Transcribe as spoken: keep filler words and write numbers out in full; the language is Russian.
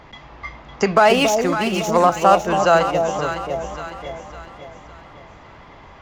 Ты боишься увидеть волосатую задницу.